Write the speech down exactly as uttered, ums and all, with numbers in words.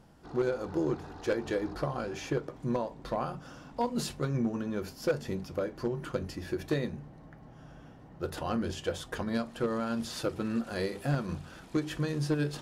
We're aboard J J Pryor's ship Mark Pryor on the spring morning of thirteenth of April twenty fifteen. The time is just coming up to around seven A M, which means that it's